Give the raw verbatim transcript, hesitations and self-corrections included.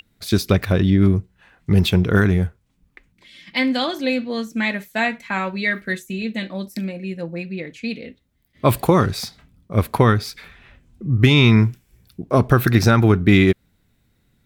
It's just like how you mentioned earlier. And those labels might affect how we are perceived and ultimately the way we are treated. Of course. Of course. Being a perfect example would be